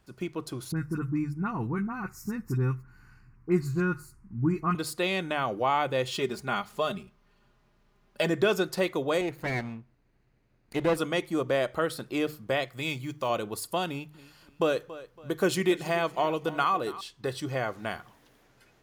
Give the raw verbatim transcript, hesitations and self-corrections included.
The people too sensitive bees. No, we're not sensitive. It's just we understand now why that shit is not funny. And it doesn't take away from, it doesn't make you a bad person if back then you thought it was funny, but because you didn't have all of the knowledge that you have now.